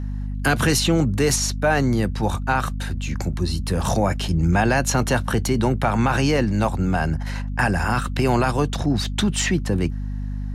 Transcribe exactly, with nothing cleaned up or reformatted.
Impression d'Espagne pour harpe du compositeur Joaquín Malats, interprété donc par Marielle Nordman à la harpe, et on la retrouve tout de suite avec